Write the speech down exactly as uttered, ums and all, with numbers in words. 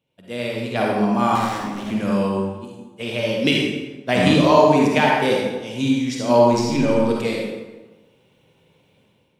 My dad, he got with my mom, and, you know, he, they had me. Like, he always got that, and he used to always, you know, look at